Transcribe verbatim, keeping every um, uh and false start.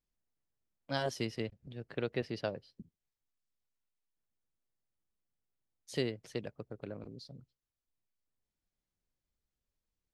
Ah, sí, sí, yo creo que sí sabes. Sí, sí, la Coca-Cola me gusta más.